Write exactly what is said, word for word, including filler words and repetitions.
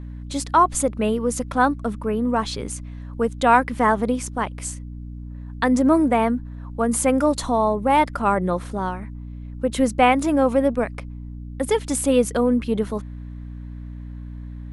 Just opposite me was a clump of green rushes with dark velvety spikes, and among them one single tall red cardinal flower, which was bending over the brook as if to say its own beautiful